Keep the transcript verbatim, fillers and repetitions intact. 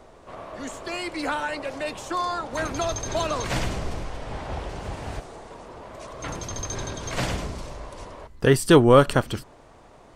You stay behind and make sure we're not followed. They still work after